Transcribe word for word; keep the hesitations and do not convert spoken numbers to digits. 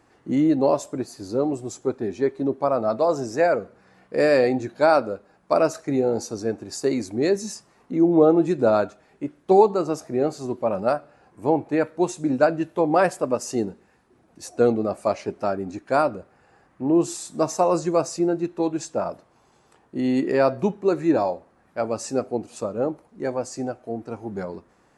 e nós precisamos nos proteger aqui no Paraná. A dose zero é indicada para as crianças entre seis meses e um ano de idade. E todas as crianças do Paraná vão ter a possibilidade de tomar esta vacina, estando na faixa etária indicada, nos, nas salas de vacina de todo o estado. E é a dupla viral, é a vacina contra o sarampo e a vacina contra a rubéola.